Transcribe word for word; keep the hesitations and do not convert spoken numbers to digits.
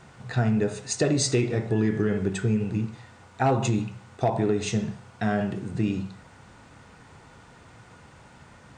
kind of steady state equilibrium between the algae population and the